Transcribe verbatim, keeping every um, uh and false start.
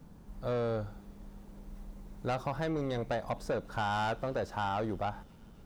เออแล้วเขาให้มึงยังไป observe ค้าตั้งแต่เช้าอยู่ปะ